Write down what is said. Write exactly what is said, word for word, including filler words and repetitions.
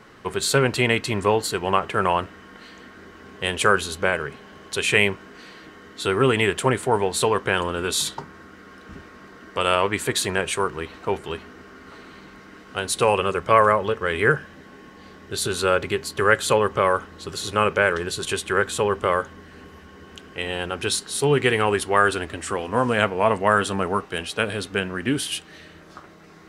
If it's seventeen, eighteen volts, it will not turn on and charge this battery. It's a shame. So we really need a twenty-four volt solar panel into this. But uh, I'll be fixing that shortly, hopefully. I installed another power outlet right here. This is uh, to get direct solar power. So this is not a battery, this is just direct solar power. And I'm just slowly getting all these wires into control. Normally I have a lot of wires on my workbench. That has been reduced